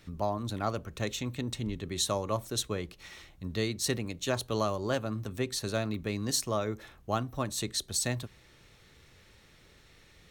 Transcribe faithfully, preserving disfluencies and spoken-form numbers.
Bonds and other protection continue to be sold off this week. Indeed, sitting at just below eleven, the V I X has only been this low, one point six percent.